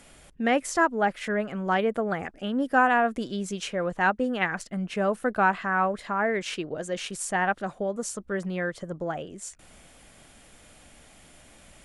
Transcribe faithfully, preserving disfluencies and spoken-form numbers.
Meg stopped lecturing and lighted the lamp. Amy got out of the easy chair without being asked, and Jo forgot how tired she was as she sat up to hold the slippers nearer to the blaze.